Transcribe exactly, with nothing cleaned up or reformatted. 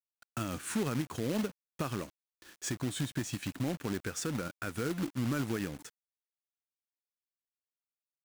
un four à micro-ondes parlant. C'est conçu spécifiquement pour les personnes aveugles ou malvoyantes.